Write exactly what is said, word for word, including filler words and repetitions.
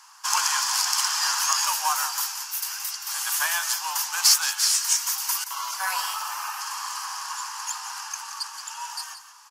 Williams, the junior from Stillwater. And the fans will miss this. Three.